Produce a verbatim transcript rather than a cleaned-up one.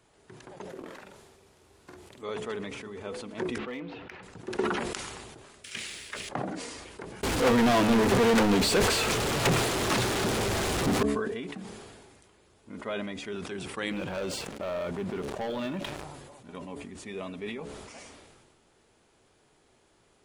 We always try to make sure we have some empty frames. Every now and then we put in only six. We prefer eight. We try to make sure that there's a frame that has uh, a good bit of pollen in it. I don't know if you can see that on the video.